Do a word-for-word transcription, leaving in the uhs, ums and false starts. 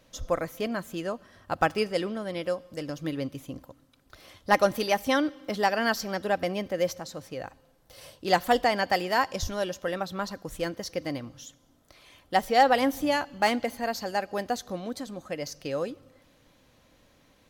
por recién nacido a partir del uno de enero del dos mil veinticinco. La conciliación es la gran asignatura pendiente de esta sociedad y la falta de natalidad es uno de los problemas más acuciantes que tenemos. La ciudad de Valencia va a empezar a saldar cuentas con muchas mujeres que hoy